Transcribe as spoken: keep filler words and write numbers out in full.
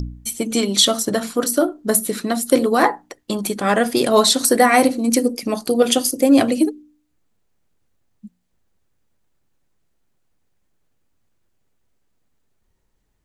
تدي للشخص ده فرصة، بس في نفس الوقت انتي تعرفي هو الشخص ده عارف ان انتي كنت مخطوبة لشخص تاني قبل كده.